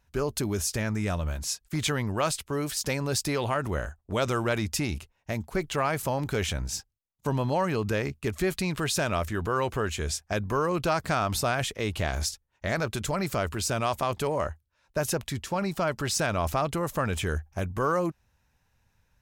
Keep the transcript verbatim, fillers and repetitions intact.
Built to withstand the elements, featuring rust-proof stainless steel hardware, weather-ready teak, and quick-dry foam cushions. For Memorial Day, get fifteen percent off your Burrow purchase at burrow.com slash ACAST and up to twenty-five percent off outdoor. That's up to twenty-five percent off outdoor furniture at Burrow.